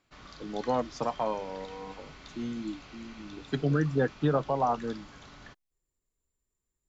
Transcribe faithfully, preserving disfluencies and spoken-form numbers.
الموضوع بصراحة في في في كوميديا كتيرة طالعة من